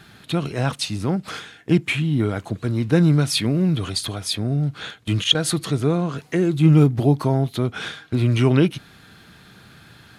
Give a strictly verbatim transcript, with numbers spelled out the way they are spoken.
et artisans, et puis euh, accompagné d'animations, de restauration, d'une chasse au trésor et d'une brocante, d'une journée qui